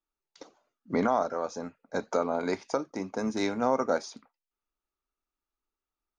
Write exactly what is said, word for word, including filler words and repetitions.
Mina arvasin, et tal on lihtsalt intensiivne orgasm.